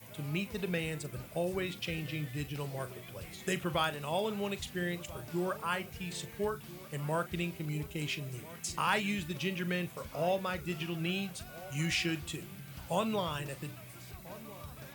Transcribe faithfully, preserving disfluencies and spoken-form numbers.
to meet the demands of an always changing digital marketplace. They provide an all-in-one experience for your I T support and marketing communication needs. I use the Gingermen for all my digital needs. You should too. Online at the